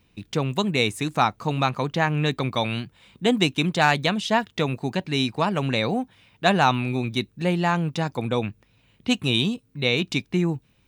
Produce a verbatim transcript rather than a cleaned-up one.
trong vấn đề xử phạt không mang khẩu trang nơi công cộng, đến việc kiểm tra giám sát trong khu cách ly quá lỏng lẻo đã làm nguồn dịch lây lan ra cộng đồng. Thiết nghĩ để triệt tiêu,